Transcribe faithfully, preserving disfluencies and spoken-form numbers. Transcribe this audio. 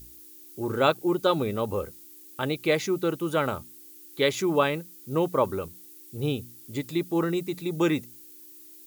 उर्राक उरता म्हयनोभर आनी कॅश्यू तर तूं जाणा, कॅश्यू वायन नो प्रॉब्लम, न्ही जितली पोरणी तितली बरी.